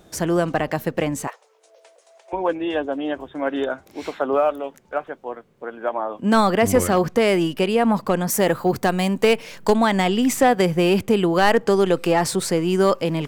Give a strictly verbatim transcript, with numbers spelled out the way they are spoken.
Saludan para Café Prensa. Muy buen día, Janina, José María. Gusto saludarlo. Gracias por, por el llamado. No, gracias bueno. a usted. Y queríamos conocer justamente cómo analiza desde este lugar todo lo que ha sucedido en el